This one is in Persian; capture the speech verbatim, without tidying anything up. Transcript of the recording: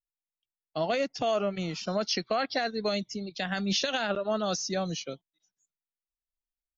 آقای طارمی شما چیکار کردی با این تیمی که همیشه قهرمان آسیا میشد؟